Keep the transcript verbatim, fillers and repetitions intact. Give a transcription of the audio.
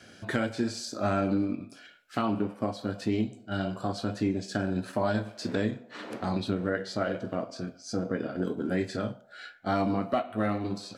Curtis, um, founder of Class thirteen. Um, Class thirteen is turning five today, um, so we're very excited about to celebrate that a little bit later. Um, my background,